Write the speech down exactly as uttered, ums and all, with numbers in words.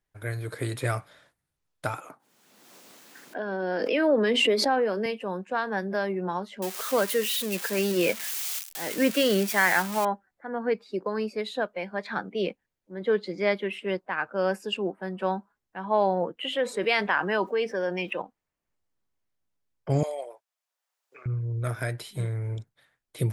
两个人就可以这样打了。呃，因为我们学校有那种专门的羽毛球课，就是你可以呃预定一下，然后他们会提供一些设备和场地，我们就直接就去打个四十五分钟，然后就是随便打，没有规则的那种。哦，嗯，那还挺挺